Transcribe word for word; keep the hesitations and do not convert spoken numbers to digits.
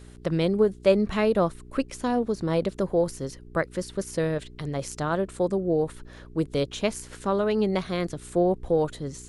The men were then paid off, quick sail was made of the horses, breakfast was served, and they started for the wharf, with their chests following in the hands of four porters.